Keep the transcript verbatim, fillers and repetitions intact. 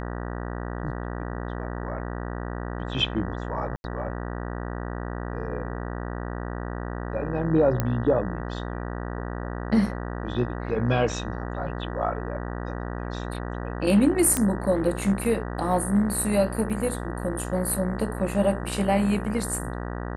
Müthiş bir mutfağınız var. Ee, senden biraz bilgi alayım istiyorum. Özellikle Mersin Hatay civarı yerlerde Mersin Hatay. Emin misin bu konuda? Çünkü ağzının suyu akabilir. Bu konuşmanın sonunda koşarak bir şeyler yiyebilirsin.